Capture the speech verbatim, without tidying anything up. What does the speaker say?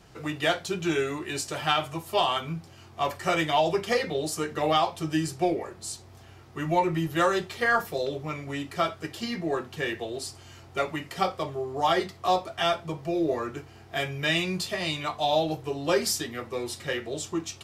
that we get to do is to have the fun of cutting all the cables that go out to these boards. We want to be very careful when we cut the keyboard cables that we cut them right up at the board and maintain all of the lacing of those cables, which